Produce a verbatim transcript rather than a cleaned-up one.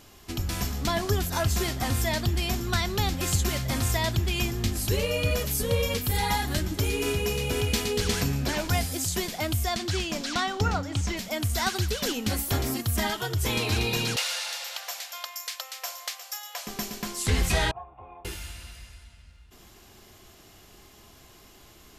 My wheels are sweet and seventeen. My man is sweet and seventeen. Sweet, sweet seventeen. My red is sweet and seventeen. My world is sweet and seventeen. Cause I'm sweet seventeen. Sweet seventeen.